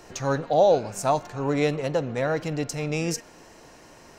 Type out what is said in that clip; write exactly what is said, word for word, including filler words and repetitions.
Return all South Korean and American detainees